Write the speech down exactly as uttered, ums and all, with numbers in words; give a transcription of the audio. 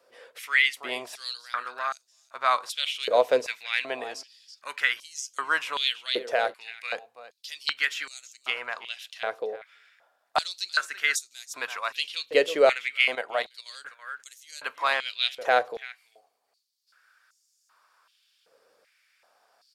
phrase being thrown around a lot about especially offensive linemen is, okay, he's originally a right tackle, but can he get you out of a game at left tackle? I don't think that's the case with Max Mitchell. I think he'll get you out of a game at right guard, but if you had to play him at left tackle,